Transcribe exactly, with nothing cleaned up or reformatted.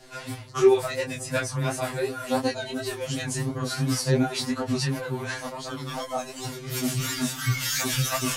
Było fajnie edycji tak z masakry, dlatego nie będziemy już więcej po prostu nic tutaj mówić, tylko pójdziemy na górę.